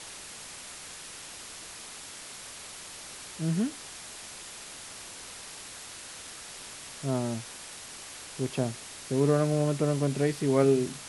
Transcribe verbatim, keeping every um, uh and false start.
Ujú. Ah, pucha, seguro en algún momento lo encontráis, igual